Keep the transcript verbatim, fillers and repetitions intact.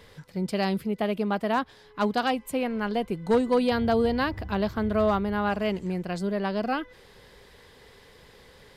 Trintxera infinitarekin batera, hautagaitzeien aldetik goi-goian daudenak, Alejandro Amenabarren Mientras dure la guerra,